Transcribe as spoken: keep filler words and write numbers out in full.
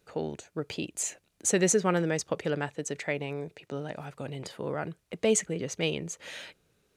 called repeats. So this is one of the most popular methods of training. People are like, oh, I've got an interval run. It basically just means